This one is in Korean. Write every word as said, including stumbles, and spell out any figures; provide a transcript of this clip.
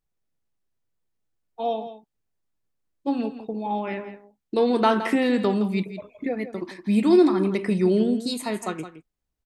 어, 너무 고마워요. 너무, 난 그 너무 위로가 필요했던, 거. 위로는 아닌데 그 용기 살짝.